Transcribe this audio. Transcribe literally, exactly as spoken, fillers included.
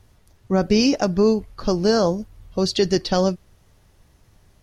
Rabi Abu Khalil hosted the television